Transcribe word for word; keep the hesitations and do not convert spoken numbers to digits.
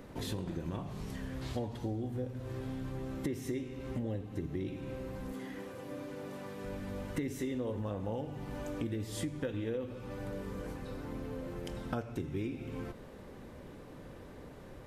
fonction de gamma, on trouve T C moins T B. T C normalement il est supérieur à T B.